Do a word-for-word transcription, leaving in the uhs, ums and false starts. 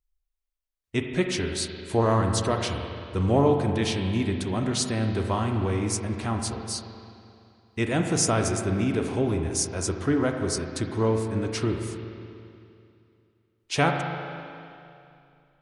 It pictures, for our instruction, the moral condition needed to understand divine ways and counsels. It emphasizes the need of holiness as a prerequisite to growth in the truth. Chapter